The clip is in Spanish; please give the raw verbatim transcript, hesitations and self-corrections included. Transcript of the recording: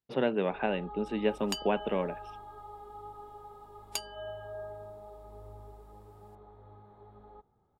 horas de bajada, entonces ya son cuatro horas.